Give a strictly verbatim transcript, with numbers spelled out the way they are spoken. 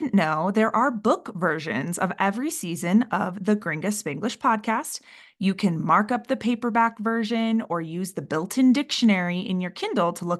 didn't know, there are book versions of every season of the Gringa Spanglish podcast. You can mark up the paperback version or use the built-in dictionary in your Kindle to look